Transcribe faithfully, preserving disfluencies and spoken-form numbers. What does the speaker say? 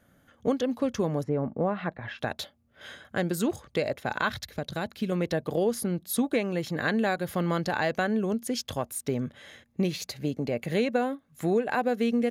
und im Kulturmuseum Oaxaca-Stadt. Ein Besuch der etwa acht Quadratkilometer großen, zugänglichen Anlage von Monte Alban lohnt sich trotzdem. Nicht wegen der Gräber, wohl aber wegen der